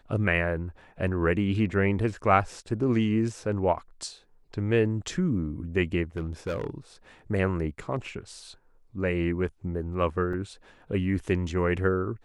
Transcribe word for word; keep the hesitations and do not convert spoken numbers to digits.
a man, and ready he drained his glass to the lees, and walked. To men too they gave themselves, manly conscious. Lay with men lovers, a youth enjoyed her,